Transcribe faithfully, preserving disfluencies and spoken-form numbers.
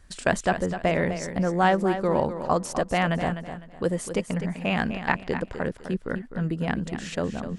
dressed up as bears, and a lively girl called Stepanida, with a stick in her hand, acted the part of keeper and began to show them.